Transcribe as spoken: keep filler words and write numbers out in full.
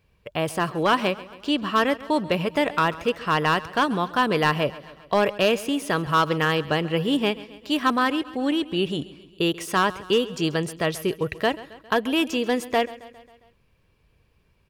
ऐसा हुआ है कि भारत को बेहतर आर्थिक हालात का मौका मिला है और ऐसी संभावनाएं बन रही हैं कि हमारी पूरी पीढ़ी एक साथ एक जीवन स्तर से उठकर अगले जीवन स्तर